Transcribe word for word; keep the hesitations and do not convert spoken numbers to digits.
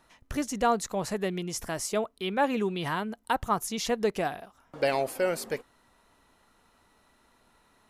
présidente du conseil d'administration, et Marie-Lou Mihan, apprentie chef de chœur. Bien, on fait un spectacle